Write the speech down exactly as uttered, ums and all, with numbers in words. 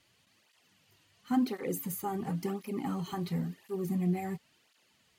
Hunter is the son of Duncan L. Hunter, who was an American